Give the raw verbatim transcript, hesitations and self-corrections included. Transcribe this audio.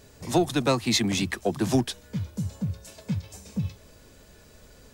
Volg de Belgische muziek op de voet.